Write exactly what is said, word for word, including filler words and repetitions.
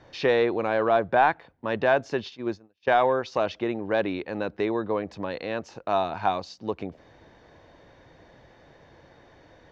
Shay, when I arrived back, my dad said she was in the shower slash getting ready and that they were going to my aunt's uh, house looking